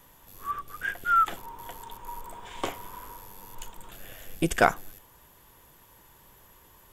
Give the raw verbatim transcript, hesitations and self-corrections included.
И така.